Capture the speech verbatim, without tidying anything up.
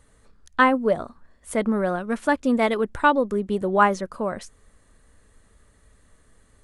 I will, said Marilla, reflecting that it would probably be the wiser course.